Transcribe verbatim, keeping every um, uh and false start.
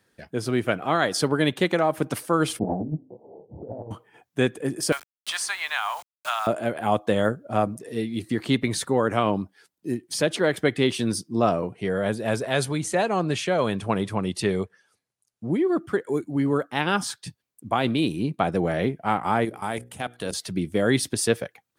Yeah. This will be fun. All right. So we're going to kick it off with the first one. That So just so you know, uh, out there, um, if you're keeping score at home, set your expectations low here. As, as, as we said on the show in twenty twenty-two, we were, pre- we were asked by me, by the way, I, I kept us to be very specific.